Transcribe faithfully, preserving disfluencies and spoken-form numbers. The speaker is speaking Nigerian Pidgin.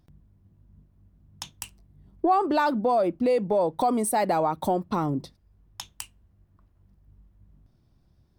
one black boy play ball come inside our compound.